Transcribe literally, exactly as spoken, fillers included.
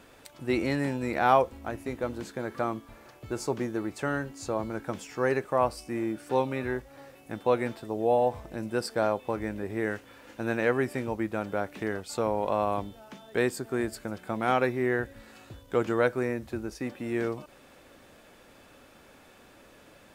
the in and the out, I think I'm just going to come, this will be the return, so I'm going to come straight across the flow meter and plug into the wall, and this guy will plug into here, and then everything will be done back here. So um, basically it's going to come out of here, go directly into the C P U.